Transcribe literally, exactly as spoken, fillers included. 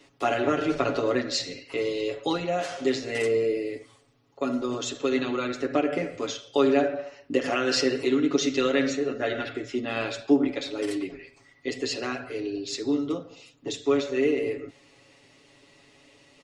para el barrio y para todo Orense. Eh, Oira, desde cuando se puede inaugurar este parque, pues Oira dejará de ser el único sitio de Orense donde hay unas piscinas públicas al aire libre. Este será el segundo, después de...